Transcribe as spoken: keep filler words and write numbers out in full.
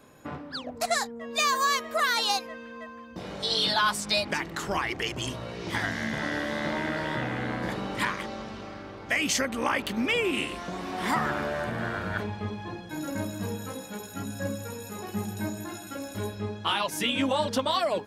Now I'm crying! He lost it. That crybaby. They should like me! I'll see you all tomorrow!